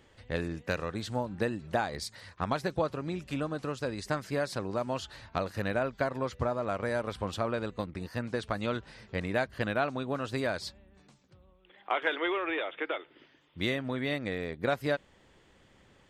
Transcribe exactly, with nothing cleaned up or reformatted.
el terrorismo del Daesh. A más de cuatro mil kilómetros de distancia saludamos al general Carlos Prada Larrea, responsable del contingente español en Irak. General, muy buenos días. Ángel, muy buenos días. ¿Qué tal? Bien, muy bien. Eh, gracias.